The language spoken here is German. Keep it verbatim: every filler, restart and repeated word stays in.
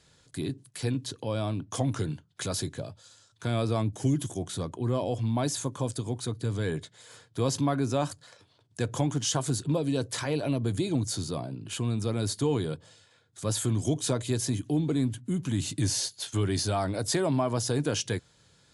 geht, kennt euren Konken-Klassiker. Kann ja sagen Kultrucksack oder auch meistverkaufte Rucksack der Welt. Du hast mal gesagt, der Konken schafft es immer wieder Teil einer Bewegung zu sein, schon in seiner Historie. Was für ein Rucksack jetzt nicht unbedingt üblich ist, würde ich sagen. Erzähl doch mal, was dahinter steckt.